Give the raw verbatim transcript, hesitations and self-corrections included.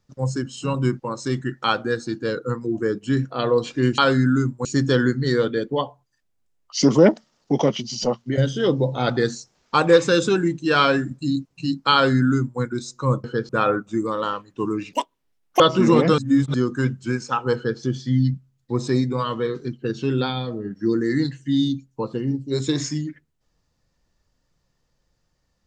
conception de penser que Hadès était un mauvais dieu, alors que Auleux, c'était le meilleur des trois. C'est vrai? Pourquoi tu dis ça? Bien sûr, bon, Hadès. Hadès est celui qui a, qui, qui a eu le moins de scandales durant la mythologie. Tu as toujours entendu dire que Zeus avait fait ceci, Poséidon avait fait cela, violé une fille, posséder une fille, ceci.